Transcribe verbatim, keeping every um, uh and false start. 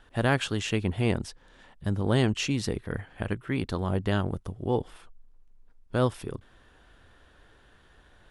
had actually shaken hands, and the lamb Cheesacre had agreed to lie down with the wolf. Belfield